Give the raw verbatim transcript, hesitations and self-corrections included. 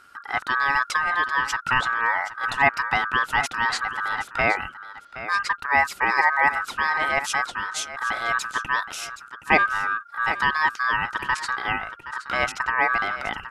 After nearly two hundred years of perseverance, interrupted by great restoration of the native power, Egypt rose further more than three and a half centuries in the hands of the Greeks. From them, in the thirtieth year of the Christian era, passed to the Roman Empire.